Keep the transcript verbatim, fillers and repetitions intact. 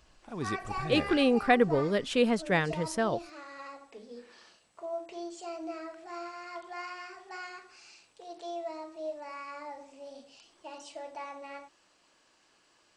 How is it prepared? Equally incredible that she has drowned herself.